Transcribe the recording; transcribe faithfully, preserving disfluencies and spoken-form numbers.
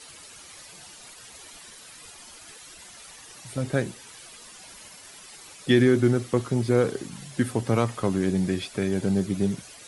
Zaten geriye dönüp bakınca bir fotoğraf kalıyor elinde işte ya da ne bileyim